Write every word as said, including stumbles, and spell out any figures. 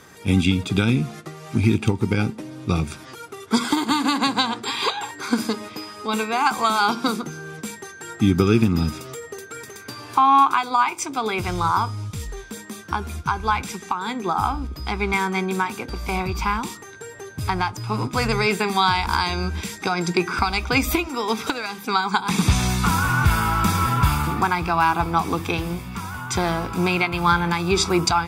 Angie, today we're here to talk about love. What about love? Do you believe in love? Oh, I like to believe in love. I'd, I'd like to find love. Every now and then you might get the fairy tale. And that's probably the reason why I'm going to be chronically single for the rest of my life. When I go out, I'm not looking to meet anyone, and I usually don't